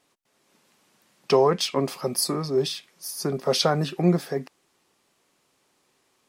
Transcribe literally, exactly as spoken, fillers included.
Deutsch und Französisch sind wahrscheinlich ungefähr